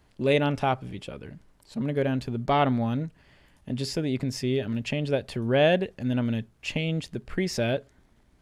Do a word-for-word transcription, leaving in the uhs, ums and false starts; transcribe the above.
laid on top of each other. So I'm going to go down to the bottom one, and just so that you can see, I'm going to change that to red, and then I'm going to change the preset